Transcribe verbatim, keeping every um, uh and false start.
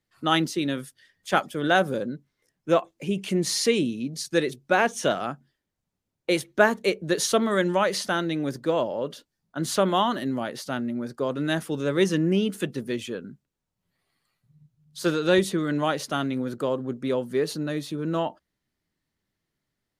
nineteen of chapter eleven, that he concedes that it's better, it's bet it, that some are in right standing with God and some aren't in right standing with God, and therefore there is a need for division, so that those who are in right standing with God would be obvious, and those who are not